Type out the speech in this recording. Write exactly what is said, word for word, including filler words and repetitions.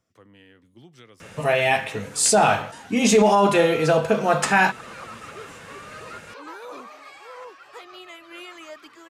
Very accurate. So, usually what I'll do is I'll put my tap. No, no. I mean, I really had to go